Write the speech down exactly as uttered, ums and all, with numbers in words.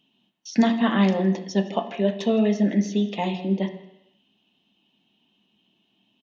Snapper Island is a popular tourism and sea kayaking destination.